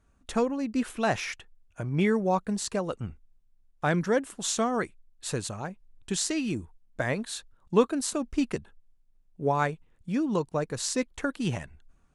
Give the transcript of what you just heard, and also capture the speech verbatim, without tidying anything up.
totally defleshed, a mere walking skeleton. "I'm dreadful sorry," says I, "to see you, Banks, looking so peaked. Why, you look like a sick turkey hen."